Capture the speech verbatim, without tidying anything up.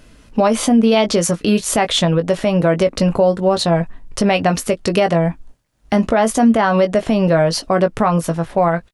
Moisten the edges of each section with the finger dipped in cold water to make them stick together, and press them down with the fingers or the prongs of a fork.